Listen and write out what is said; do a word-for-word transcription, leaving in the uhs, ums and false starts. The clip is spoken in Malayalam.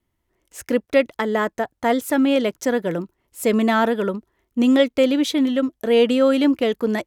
സ്ക്രിപ്റ്റഡ് അല്ലാത്ത തത്സമയ ലെക്ചറുകളും സെമിനാറുകളും നിങ്ങൾ ടെലിവിഷനിലും റേഡിയോയിലും കേൾക്കുന്ന